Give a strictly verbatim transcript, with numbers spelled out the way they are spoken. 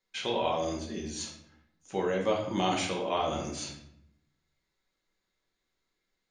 Marshall Islands is Forever Marshall Islands.